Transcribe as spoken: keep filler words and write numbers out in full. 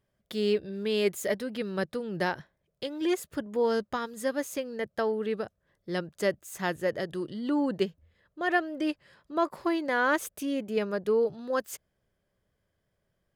ꯀꯤ ꯃꯦꯆ ꯑꯗꯨꯒꯤ ꯃꯇꯨꯡꯗ ꯏꯪꯂꯤꯁ ꯐꯨꯠꯕꯣꯜ ꯄꯥꯝꯖꯕꯁꯤꯡꯅ ꯇꯧꯔꯤꯕ ꯂꯝꯆꯠ ꯁꯥꯖꯠ ꯑꯗꯨ ꯂꯨꯗꯦ ꯃꯔꯝꯗꯤ ꯃꯈꯣꯏꯅ ꯁ꯭ꯇꯦꯗꯤꯌꯝ ꯑꯗꯨ ꯃꯣꯠꯁꯤꯟ